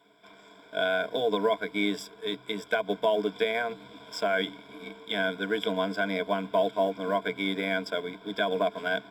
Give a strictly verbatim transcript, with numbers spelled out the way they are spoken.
uh, all the rocker gears is double bolted down. So, you know, the original ones only have one bolt hole in the rocker gear down, so we, we doubled up on that.